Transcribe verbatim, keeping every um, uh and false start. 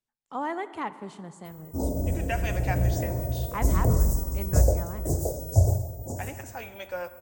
Oh, I like catfish in a sandwich. You could definitely have a catfish sandwich. I've had one in North Carolina. I think that's how you make a